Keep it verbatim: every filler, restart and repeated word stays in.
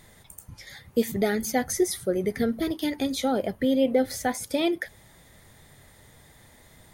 If done successfully, the company can enjoy a period of sustained